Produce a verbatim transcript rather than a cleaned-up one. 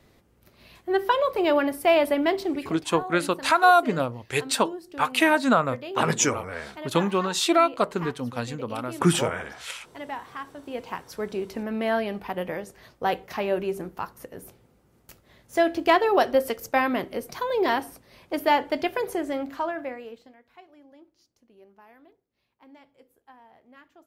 And the final thing I want to say, as I mentioned, we 그렇죠. 그래서 탄압이나 뭐 배척, 박해하진 않았, 안 했죠. 네. 정조는 실학 같은 데 좀 관심도 많았어요. 그렇죠. 네. And about half of the attacks were due to mammalian predators like coyotes and foxes. So together, what this experiment is telling us is that the differences in color variation are tightly linked to the environment, and that it's a natural